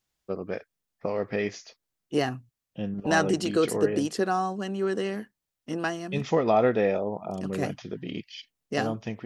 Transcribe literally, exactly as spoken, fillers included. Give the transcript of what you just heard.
a little bit slower paced Yeah. and more Now, like did you go beach to the beach oriented. at all when you were there in In Miami? Fort Lauderdale, um, we Okay. went to the beach. I Yeah. don't think